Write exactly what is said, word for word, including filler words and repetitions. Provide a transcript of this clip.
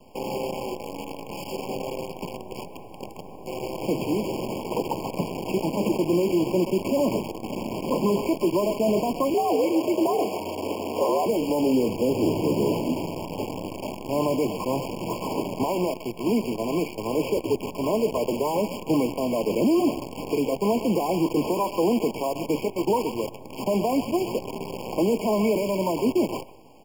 Hey, Chief. Chief, I thought you said the Navy was going to take care of it. Well, your ship was right up there in the back right now. What do you think about it? Oh, I don't know your business with it. None of my business, huh? My neck is leaving on a mission on a ship which is commanded by the guy who may find out at any minute that he doesn't like the guy who can set off the linkage charges the ship is loaded with, and vice versa. And you're telling me it ain't none of my business?